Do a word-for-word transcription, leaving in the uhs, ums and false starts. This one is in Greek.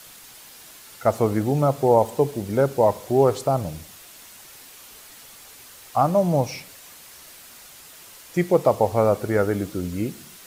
Καθοδηγούμε από αυτό που βλέπω, ακούω, αισθάνομαι. Αν όμως τίποτα από αυτά τα τρία δεν λειτουργεί,